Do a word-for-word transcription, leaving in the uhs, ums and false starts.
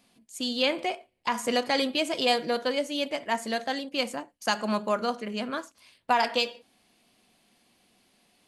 siguiente hacer la otra limpieza y el otro día siguiente hacer la otra limpieza, o sea, como por dos, tres días más, para que